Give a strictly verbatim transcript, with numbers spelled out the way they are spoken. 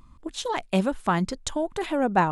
What shall I ever find to talk to her about?